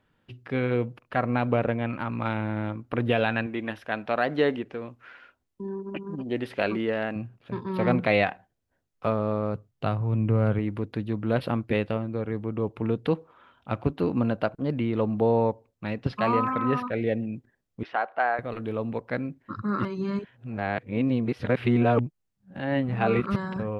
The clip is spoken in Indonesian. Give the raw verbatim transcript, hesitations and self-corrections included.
ke karena barengan sama perjalanan dinas kantor aja gitu. Hmm. Jadi sekalian. Misalkan Mm-mm. kayak eh, tahun dua ribu tujuh belas sampai tahun dua ribu dua puluh tuh aku tuh menetapnya di Lombok. Nah, itu sekalian kerja Oh, sekalian wisata. Kalau di Lombok kan heeh, iya. nah ini bisa film. Eh, hal itu Heeh. tuh.